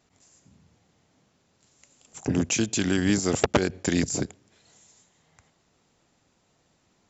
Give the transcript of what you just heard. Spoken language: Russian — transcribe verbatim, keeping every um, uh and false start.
включи телевизор в пять тридцать